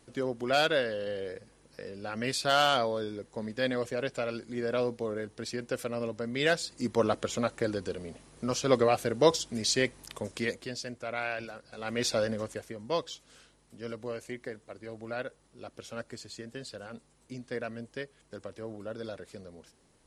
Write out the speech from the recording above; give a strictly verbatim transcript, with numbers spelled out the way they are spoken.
El Partido Popular, eh, la mesa o el comité de negociadores estará liderado por el presidente Fernando López Miras y por las personas que él determine. No sé lo que va a hacer Vox, ni sé con quién, quién sentará a la, a la mesa de negociación Vox. Yo le puedo decir que el Partido Popular, las personas que se sienten serán íntegramente del Partido Popular de la región de Murcia.